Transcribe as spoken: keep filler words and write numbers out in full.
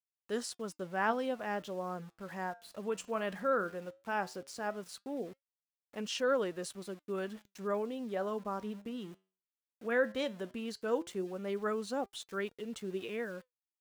This was the Valley of Ajalon, perhaps, of which one had heard in the class at Sabbath school. And surely this was a good, droning, yellow-bodied bee. Where did the bees go to when they rose up straight into the air?